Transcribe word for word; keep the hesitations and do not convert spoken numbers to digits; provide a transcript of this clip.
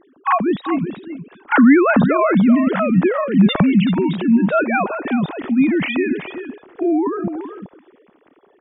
Obviously, I realize the argument of there are intelligibles in the dugout, like leadership, or